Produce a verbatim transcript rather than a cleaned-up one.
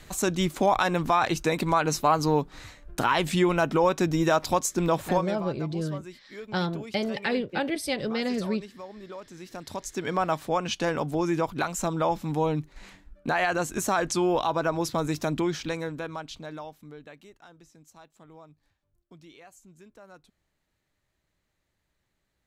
die vor einem war, ich denke mal, das waren so dreihundert, vierhundert Leute, die da trotzdem noch vor mir waren. Da muss man sich irgendwie um, and I understand Umena has reached. Nicht, warum die Leute sich dann trotzdem immer nach vorne stellen, obwohl sie doch langsam laufen wollen. Naja, das ist halt so, aber da muss man sich dann durchschlängeln, wenn man schnell laufen will. Da geht ein bisschen Zeit verloren. Und die ersten sind dann natürlich.